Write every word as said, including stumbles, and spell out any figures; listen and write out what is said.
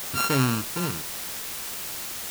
Same thing.